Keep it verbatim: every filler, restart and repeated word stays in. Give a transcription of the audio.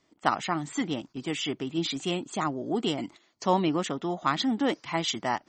早上四点，也就是北京时间下午五点，从美国首都华盛顿开始的